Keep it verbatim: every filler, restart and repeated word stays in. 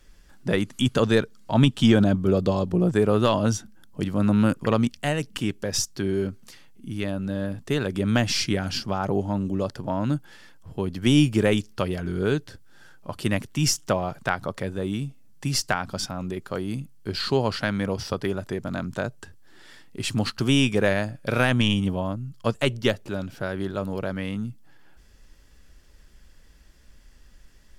De itt, itt azért, ami kijön ebből a dalból azért az az, hogy van valami elképesztő, ilyen, tényleg ilyen messiás váró hangulat van, hogy végre itt a jelölt, akinek tiszták a kezei, tiszták a szándékai, ő soha semmi rosszat életében nem tett, és most végre remény van, az egyetlen felvillanó remény,